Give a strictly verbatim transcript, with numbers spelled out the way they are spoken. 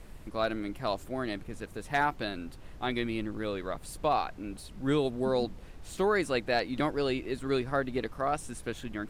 I'm glad I'm in California, because if this happened, I'm going to be in a really rough spot. And real world stories like that, you don't really, it's really hard to get across, especially during